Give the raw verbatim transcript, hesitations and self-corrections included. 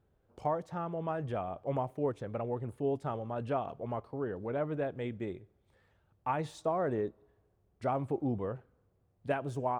part-time on my job, on my fortune, but I'm working full-time on my job, on my career, whatever that may be. I started driving for Uber. That was why